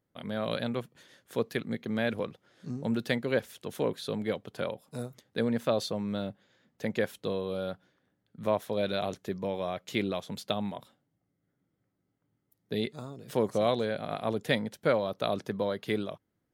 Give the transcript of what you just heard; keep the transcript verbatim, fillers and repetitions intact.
Men jag har ändå fått till mycket medhåll. Mm. Om du tänker efter folk som går på tår. Ja. Det är ungefär som eh, tänk efter eh, varför är det alltid bara killar som stammar. Det är, ja, det är folk har aldrig, aldrig tänkt på att det alltid bara är killar.